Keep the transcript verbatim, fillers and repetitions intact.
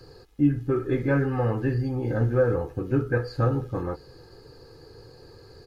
Il peut également désigner un duel entre deux personnes comme un